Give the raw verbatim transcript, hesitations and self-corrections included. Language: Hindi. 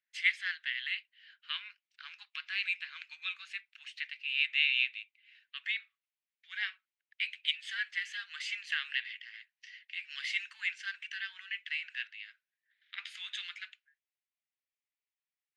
छह साल पहले हम हमको पता ही नहीं था, हम गूगल को सिर्फ पूछते थे कि ये दे ये दे। अभी पूरा एक इंसान जैसा मशीन सामने बैठा है कि एक मशीन को इंसान की तरह उन्होंने ट्रेन कर दिया। आप सोचो मतलब